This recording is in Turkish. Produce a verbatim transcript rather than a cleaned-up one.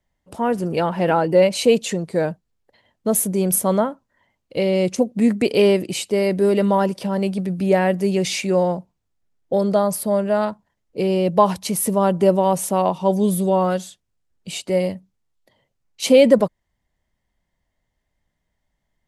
Yapardım ya herhalde. Şey çünkü nasıl diyeyim sana? Ee, çok büyük bir ev işte böyle malikane gibi bir yerde yaşıyor. Ondan sonra e, bahçesi var devasa, havuz var. İşte şeye de bak.